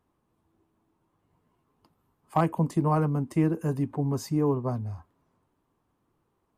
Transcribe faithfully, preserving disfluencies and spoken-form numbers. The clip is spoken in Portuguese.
Vai continuar a manter a diplomacia urbana